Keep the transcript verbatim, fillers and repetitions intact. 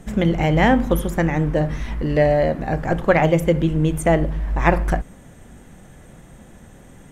من الآلام، خصوصا عند أذكر على سبيل المثال عرق